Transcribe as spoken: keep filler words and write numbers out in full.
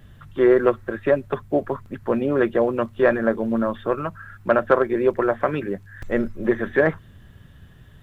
que los trescientos cupos disponibles que aún nos quedan en la comuna de Osorno van a ser requeridos por la familia. En deserciones